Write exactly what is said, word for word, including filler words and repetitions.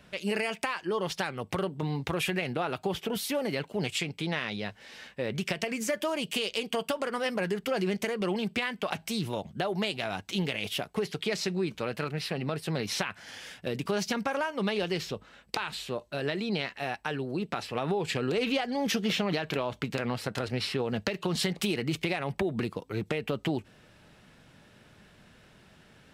In realtà loro stanno pro procedendo alla costruzione di alcune centinaia eh, di catalizzatori che entro ottobre-novembre addirittura diventerebbero un impianto attivo da un megawatt in Grecia. Questo chi ha seguito le trasmissioni di Maurizio Melli sa eh, di cosa stiamo parlando, ma io adesso passo eh, la linea eh, a lui, passo la voce a lui e vi annuncio chi sono gli altri ospiti della nostra trasmissione per consentire di spiegare a un pubblico, ripeto a tutti,